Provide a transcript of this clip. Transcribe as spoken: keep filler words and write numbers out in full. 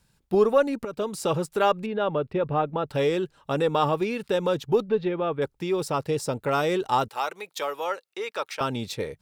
પૂર્વની પ્રથમ સહસ્ત્રાબ્દિના મધ્યભાગમાં થયેલ અને મહાવીર તેમજ બુદ્ધ જેવા વ્યક્તિઓ સાથે સંકળાયેલ આ ધાર્મિક ચળવળ એ કક્ષાની છે.